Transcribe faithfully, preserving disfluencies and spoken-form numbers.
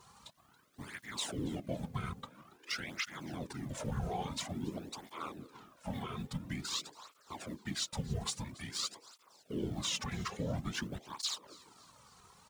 Radius four above the bed. Change the animal thing before your eyes from woman to man, from man to beast, and from beast to worse than beast. All the strange horror that you witness.